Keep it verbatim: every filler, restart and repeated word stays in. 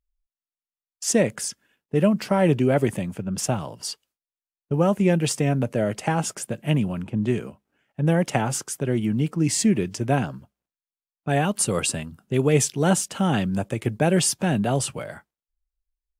Six, they don't try to do everything for themselves. The wealthy understand that there are tasks that anyone can do, and there are tasks that are uniquely suited to them. By outsourcing, they waste less time that they could better spend elsewhere.